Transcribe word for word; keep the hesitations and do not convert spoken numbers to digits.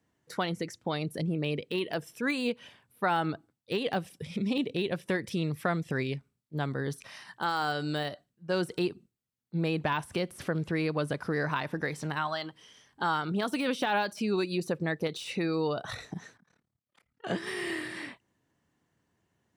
twenty-six points, and he made eight of three from eight of he made eight of thirteen from three numbers. Um, those eight made baskets from three was a career high for Grayson Allen. Um, he also gave a shout out to Jusuf Nurkic, who